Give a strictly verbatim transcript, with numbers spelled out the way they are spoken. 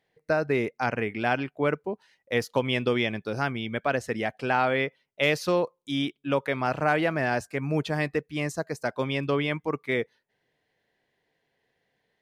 de arreglar el cuerpo es comiendo bien. Entonces a mí me parecería clave eso, y lo que más rabia me da es que mucha gente piensa que está comiendo bien porque